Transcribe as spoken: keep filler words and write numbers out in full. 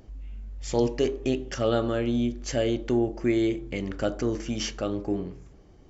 Salted Egg Calamari Chai Tow Kuay and Cuttlefish Kang Kong